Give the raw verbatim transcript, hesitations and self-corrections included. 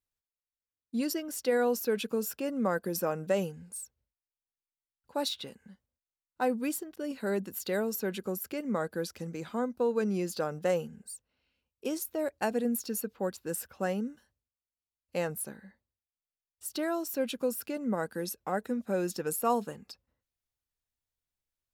Using sterile surgical skin markers on veins. Question. I recently heard that sterile surgical skin markers can be harmful when used on veins. Is there evidence to support this claim? Answer. Sterile surgical skin markers are composed of a solvent,